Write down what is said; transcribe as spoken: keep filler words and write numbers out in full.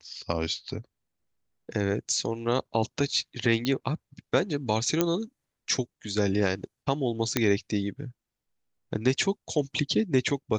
Sağ üstte. Evet. Sonra altta ç- rengi abi, bence Barcelona'nın çok güzel yani. Tam olması gerektiği gibi. Yani ne çok komplike ne çok